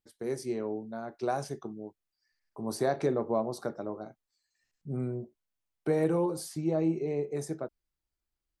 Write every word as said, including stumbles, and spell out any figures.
especie o una clase, como, como sea que lo podamos catalogar. Mm, pero sí hay eh, ese patrón